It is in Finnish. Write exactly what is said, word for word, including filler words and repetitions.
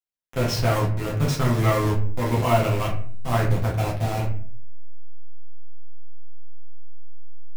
Tässä on kyllä, tässä on kyllä ollut, ollut aidalla aito hätä täällä.